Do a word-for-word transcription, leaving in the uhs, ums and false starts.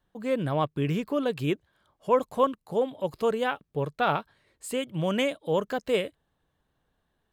ᱜᱮ ᱱᱟᱣᱟ ᱯᱤᱲᱦᱤ ᱠᱚ ᱞᱟᱹᱜᱤᱫ ᱦᱚᱲ ᱠᱷᱚᱱ ᱠᱚᱢ ᱚᱠᱛᱚ ᱨᱮᱭᱟᱜ ᱯᱚᱨᱛᱟ ᱥᱮᱡ ᱢᱚᱱᱮ ᱚᱨ ᱠᱟᱛᱮ